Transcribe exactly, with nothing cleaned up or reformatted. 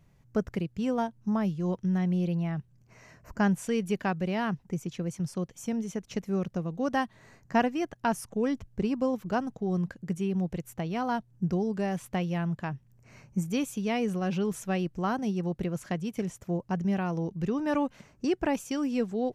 подкрепило мое намерение. В конце декабря тысяча восемьсот семьдесят четвёртого года корвет «Аскольд» прибыл в Гонконг, где ему предстояла долгая стоянка. Здесь я изложил свои планы его превосходительству адмиралу Брюмеру и просил его